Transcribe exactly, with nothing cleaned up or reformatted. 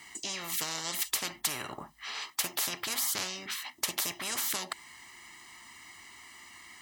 evolved to do, to keep you safe, to keep you focused.